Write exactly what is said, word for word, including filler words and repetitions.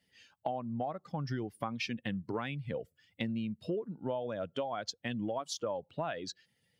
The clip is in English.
on mitochondrial function and brain health and the important role our diet and lifestyle plays